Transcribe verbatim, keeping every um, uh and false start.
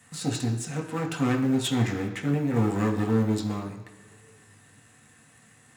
assistant sat for a time in the surgery, turning it over a little in his mind.